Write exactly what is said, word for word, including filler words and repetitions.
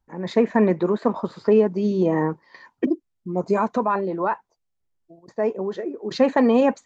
أنا شايفة إن الدروس الخصوصية دي آه، مضيعة طبعا للوقت. وسي- وشي- وشايفة إن هي